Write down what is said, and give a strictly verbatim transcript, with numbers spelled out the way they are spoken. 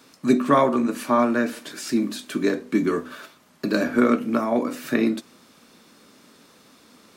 The crowd on the far left seemed to get bigger, and I heard now a faint